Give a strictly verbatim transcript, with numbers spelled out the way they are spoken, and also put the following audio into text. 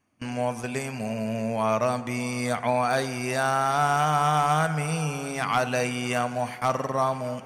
مظلم وربيع أيامي علي محرم